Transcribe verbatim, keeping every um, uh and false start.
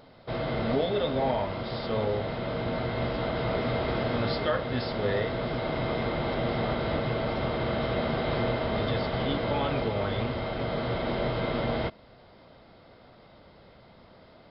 roll it along. So I'm going to start this way and just keep on going.